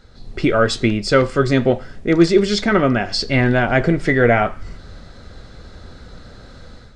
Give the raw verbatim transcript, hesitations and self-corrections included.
P R speed. So for example, it was it was just kind of a mess, and uh, I couldn't figure it out.